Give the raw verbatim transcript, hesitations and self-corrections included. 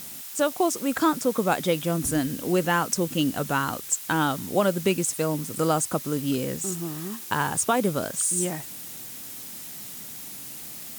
So, of course, we can't talk about Jake Johnson without talking about um, one of the biggest films of the last couple of years, mm-hmm. uh, Spider-Verse. Yeah.